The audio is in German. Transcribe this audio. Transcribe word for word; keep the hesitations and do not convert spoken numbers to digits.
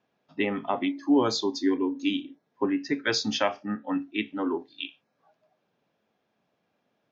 dem Abitur Soziologie, Politikwissenschaften und Ethnologie.